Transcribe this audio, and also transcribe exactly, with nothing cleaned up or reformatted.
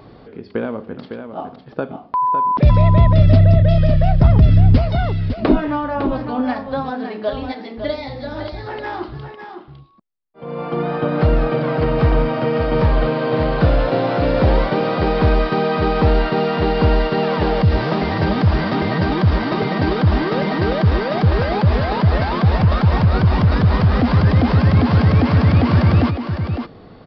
que esperaba, pero esperaba, pero está bien, está bien. Bueno, ahora vamos con unas tomas de colinas en tres, dos, uno.